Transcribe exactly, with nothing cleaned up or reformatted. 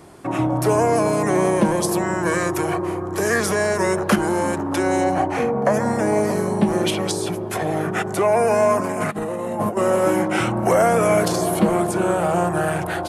Don't underestimate the things that I could do. I know you wish us apart. Don't want it her way. Well, I just fucked her all night.